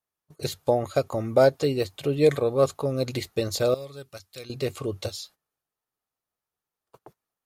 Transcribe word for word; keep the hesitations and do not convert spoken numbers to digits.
Bob Esponja combate y destruye el robot con el dispensador de pastel de frutas.